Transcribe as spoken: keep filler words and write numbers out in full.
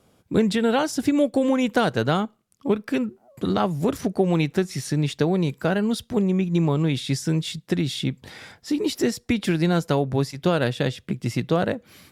în general să fim o comunitate, da? Oricând la vârful comunității sunt niște unii care nu spun nimic nimănui și sunt și triști și zic niște speech-uri din astea obositoare așa și plictisitoare,